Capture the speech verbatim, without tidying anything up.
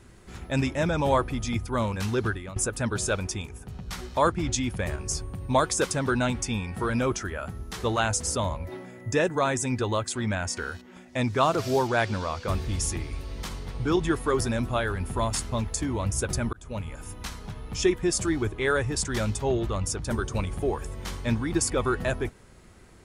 and the MMORPG Throne and Liberty on September seventeenth. R P G fans, mark September nineteenth for Inotria, The Last Song, Dead Rising Deluxe Remaster, and God of War Ragnarok on P C. Build your frozen empire in Frostpunk two on September twentieth. Shape history with Era History Untold on September twenty-fourth, and rediscover epic